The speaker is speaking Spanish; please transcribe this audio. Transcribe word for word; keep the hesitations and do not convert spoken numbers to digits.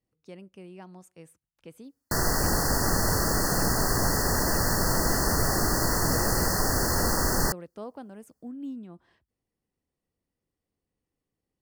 quieren que digamos es que sí. Sobre todo cuando eres un niño